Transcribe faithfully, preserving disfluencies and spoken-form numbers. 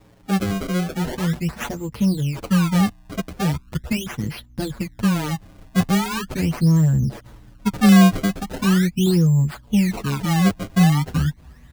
Several kingdoms convert support the prince's local power, and all the Grayson Islands, the community of mules, horses, and